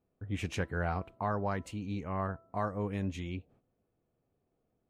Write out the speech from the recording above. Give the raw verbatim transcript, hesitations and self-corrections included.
You should check her out. R Y T E R R O N G.